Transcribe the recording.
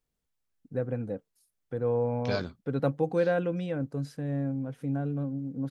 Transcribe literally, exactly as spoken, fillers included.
de aprender, pero, Claro. pero tampoco era lo mío, entonces al final no, no